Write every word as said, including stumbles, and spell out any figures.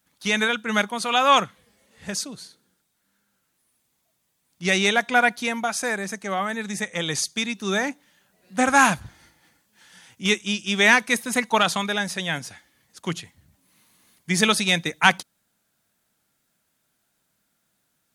¿Quién era el primer consolador? Jesús. Y ahí él aclara quién va a ser ese que va a venir. Dice, el Espíritu de verdad. Y, y, y vea que este es el corazón de la enseñanza. Escuche. Dice lo siguiente. Aquí